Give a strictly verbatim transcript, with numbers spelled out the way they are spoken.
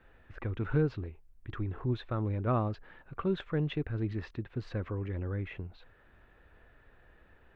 Scout of Hursley, between whose family and ours a close friendship has existed for several generations.